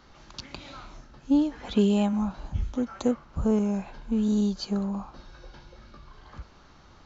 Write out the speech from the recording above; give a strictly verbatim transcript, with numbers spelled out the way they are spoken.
ефремов дтп видео